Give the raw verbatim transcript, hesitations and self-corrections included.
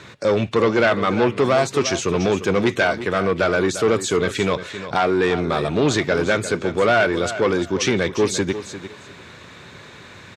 un programma molto vasto, ci sono molte novità che vanno dalla ristorazione fino alle, alla musica, alle danze popolari, la scuola di cucina, i corsi di...